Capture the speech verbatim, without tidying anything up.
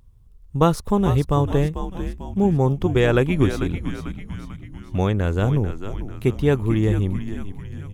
বাছখন আহি পাওঁতে মোৰ মনটো বেয়া লাগি গৈছিল। মই নাজানো কেতিয়া ঘূৰি আহিম।